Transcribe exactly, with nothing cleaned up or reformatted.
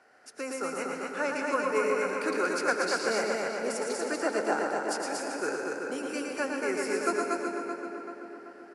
スペースをね、入り込んで距離を近くして、めちゃくちゃベタベタ近く人間関係すると